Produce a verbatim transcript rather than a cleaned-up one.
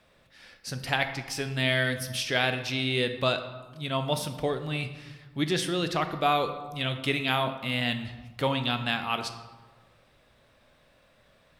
some tactics in there and some strategy. But, you know, most importantly, we just really talk about, you know, getting out and going on that out of